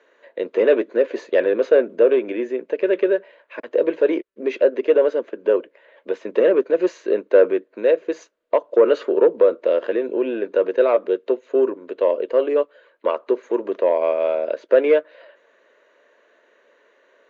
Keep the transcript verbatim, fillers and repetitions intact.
انت هنا بتنافس، يعني مثلا الدوري الانجليزي انت كده كده هتقابل فريق مش قد كده مثلا في الدوري، بس انت هنا بتنافس انت بتنافس اقوى ناس في اوروبا. انت خلينا نقول انت بتلعب التوب فور بتوع ايطاليا مع التوب فور بتوع اسبانيا.